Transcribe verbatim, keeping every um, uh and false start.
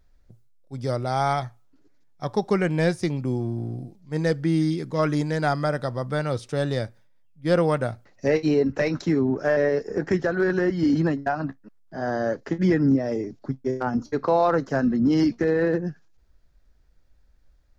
kujala akokole nursing du minabi goli in America baben Australia gero wada hey thank you eh ke jalwele yi ina yang eh kidien nyai kujan che kor chan ni ke